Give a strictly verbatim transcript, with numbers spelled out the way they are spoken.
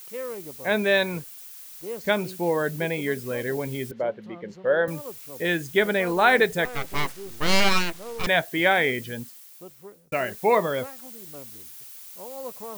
And then comes forward many years later when he is about to be confirmed, is given a lie detector, an F B I agent, sorry, former F B I